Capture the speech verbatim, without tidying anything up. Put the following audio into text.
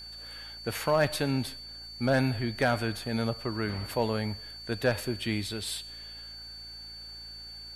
The frightened men who gathered in an upper room following the death of Jesus